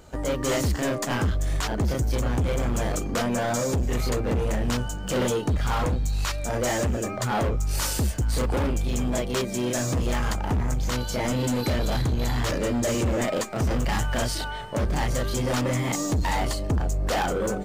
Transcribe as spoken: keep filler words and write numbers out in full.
That glass curve top, I be touching my head, I'm like, banao, दूसरे बिरयानी, खिलाई खाओ, अगर मन भाओ, सुकून की जिंदगी रहूं यहाँ आराम से चैन निकल रहा यहाँ जिंदगी में एक पसंद का कष्ट होता है सब चीजों में है ऐश अब क्या लूं